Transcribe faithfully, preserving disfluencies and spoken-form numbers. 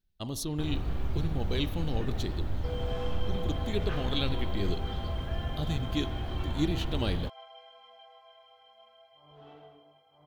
ആമസോണിൽ ഒരു mobile phone order ചെയ്തു. ഒരു വൃത്തികെട്ട മോഡലാണ് കിട്ടിയത്. അതെനിക്ക് തീരെ ഇഷ്ടമായില്ല.